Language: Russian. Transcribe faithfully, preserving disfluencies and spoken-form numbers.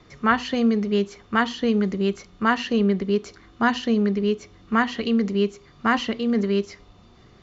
Маша и медведь, Маша и медведь, Маша и медведь, Маша и медведь, Маша и медведь, Маша и медведь.